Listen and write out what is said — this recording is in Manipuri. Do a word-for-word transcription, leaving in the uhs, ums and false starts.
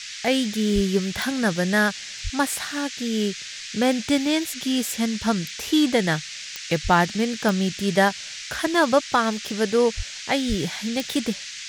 ꯑꯩꯒꯤ ꯌꯨꯝꯊꯪꯅꯕꯅ ꯃꯁꯥꯒꯤ ꯃꯦꯟꯇꯦꯅꯦꯟꯁꯀꯤ ꯁꯦꯟꯐꯝ ꯊꯤꯗꯅ ꯑꯦꯄꯥꯔꯠꯃꯦꯟꯠ ꯀꯝꯃꯤꯇꯤꯗ ꯈꯟꯅꯕ ꯄꯥꯝꯈꯤꯕꯗꯨ ꯑꯩ ꯍꯩꯅꯈꯤꯗꯦ꯫